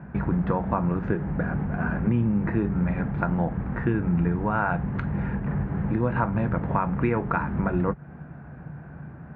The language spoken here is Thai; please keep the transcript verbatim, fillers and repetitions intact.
มีคุณโจ๊กความรู้สึกแบบนิ่งขึ้นไหมครับสงบขึ้นหรือว่าหรือว่าทำให้แบบความเกรี้ยวกราดมันลด